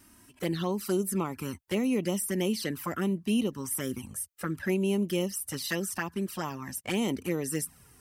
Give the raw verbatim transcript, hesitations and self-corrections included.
Then Whole Foods Market. They're your destination for unbeatable savings. From premium gifts to show-stopping flowers and irresistible